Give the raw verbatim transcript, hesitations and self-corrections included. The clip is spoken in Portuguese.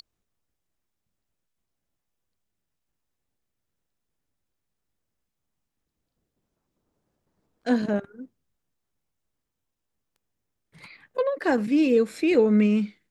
Aham. Eu nunca vi o filme.